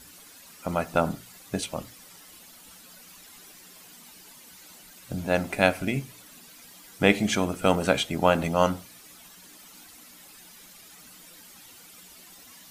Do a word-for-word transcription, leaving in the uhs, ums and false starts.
and my thumb, this one. And then carefully, making sure the film is actually winding on,